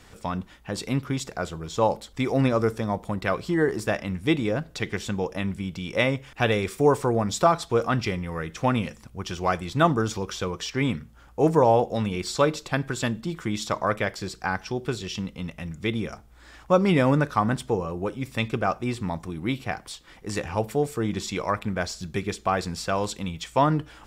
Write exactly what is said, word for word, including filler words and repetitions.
fund has increased as a result. The only other thing I'll point out here is that Nvidia, ticker symbol N V D A, had a four for one stock split on January twentieth, which is why these numbers look so extreme. Overall, only a slight ten percent decrease to ArcX's actual position in Nvidia. Let me know in the comments below what you think about these monthly recaps. Is it helpful for you to see ARK Invest's biggest buys and sells in each fund,